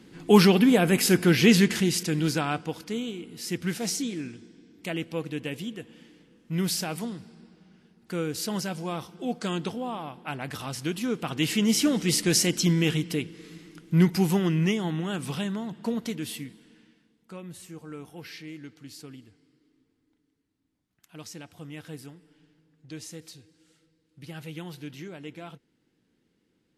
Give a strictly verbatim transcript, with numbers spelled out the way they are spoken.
Aujourd'hui, avec ce que Jésus-Christ nous a apporté, c'est plus facile qu'à l'époque de David. Nous savons que sans avoir aucun droit à la grâce de Dieu, par définition, puisque c'est immérité, nous pouvons néanmoins vraiment compter dessus, comme sur le rocher le plus solide. Alors c'est la première raison de cette bienveillance de Dieu à l'égard